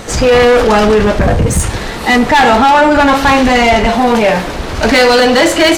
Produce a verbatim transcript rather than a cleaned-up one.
here while we repair this. And Caro, how are we going to find the, the hole here? Okay, well in this case